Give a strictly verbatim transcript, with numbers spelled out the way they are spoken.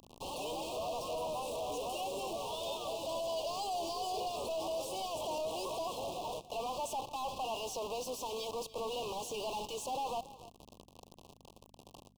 Trabaja Zapac para resolver sus añejos problemas y garantizar a